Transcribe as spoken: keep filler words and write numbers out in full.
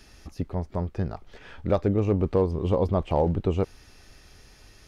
Konstantyna. Dlatego, żeby to, że oznaczałoby to, że